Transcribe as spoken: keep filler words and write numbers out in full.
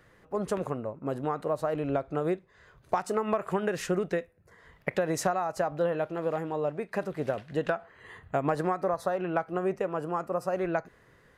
पंचम खंड मजमुआत रसाइल लखनवीर पाँच नम्बर खंडेर शुरूते एक रिसाला आछे अब्दुल हाई लखनवी रहिमाहुल्लाहर विख्यात किताब जेटा मजमुआत रसाइल लखनवीते मजमुआत रसाइल